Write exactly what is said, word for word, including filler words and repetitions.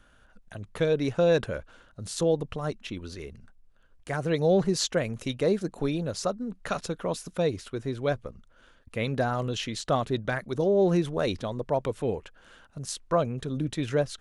And Curdie heard her, and saw the plight she was in. Gathering all his strength, he gave the queen a sudden cut across the face with his weapon, came down as she started back with all his weight on the proper foot, and sprung to Looty's rescue.